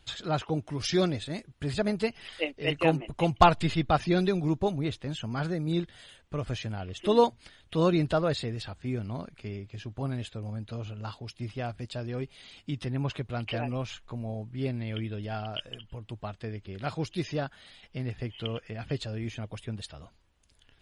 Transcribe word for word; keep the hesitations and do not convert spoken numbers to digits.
las conclusiones, ¿eh? precisamente eh, con, con participación de un grupo muy extenso, más de mil profesionales. Sí. Todo todo orientado a ese desafío, ¿no? que, que supone en estos momentos la justicia a fecha de hoy, y tenemos que plantearnos, claro, como bien he oído ya eh, por tu parte, de que la justicia, en efecto, eh, a fecha de hoy es una cuestión de Estado.